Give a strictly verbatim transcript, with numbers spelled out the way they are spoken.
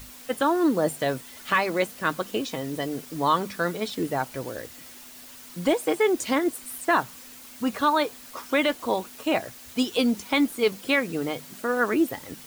its own list of high-risk complications and long-term issues afterward. This is intense stuff. We call it critical care, the intensive care unit, for a reason.